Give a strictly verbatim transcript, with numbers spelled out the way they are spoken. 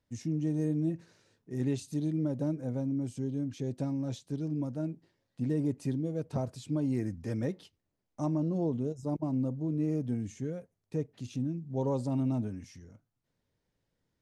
düşüncelerini eleştirilmeden, efendime söyleyeyim şeytanlaştırılmadan dile getirme ve tartışma yeri demek. Ama ne oluyor? Zamanla bu neye dönüşüyor? Tek kişinin borazanına dönüşüyor.